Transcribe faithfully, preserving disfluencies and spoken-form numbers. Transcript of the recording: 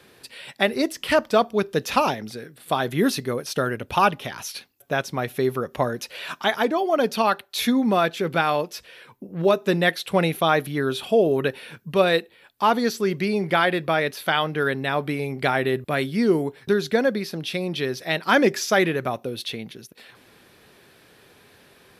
And it's kept up with the times. Five years ago, it started a podcast. That's my favorite part. I, I don't want to talk too much about what the next twenty-five years hold, but obviously being guided by its founder and now being guided by you, there's going to be some changes, and I'm excited about those changes.